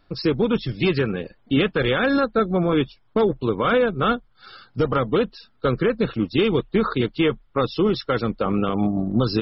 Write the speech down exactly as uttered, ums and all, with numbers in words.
все будуть введены. И это реально, так бы мовить, паўплывае на добробыт конкретных людей, вот их, якія працуюць, скажем, там, на